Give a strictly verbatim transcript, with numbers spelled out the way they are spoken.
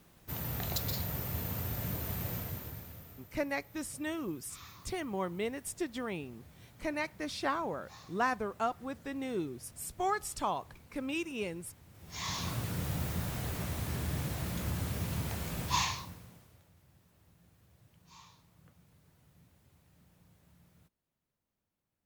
Connect the snooze, ten more minutes to dream. Connect the shower, lather up with the news, sports talk, comedians.